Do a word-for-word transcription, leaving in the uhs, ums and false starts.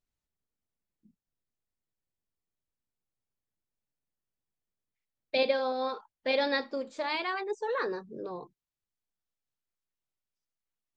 Pero, pero Natucha era venezolana, no.